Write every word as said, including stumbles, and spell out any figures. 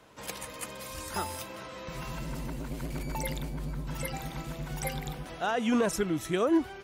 ¿Hay una solución?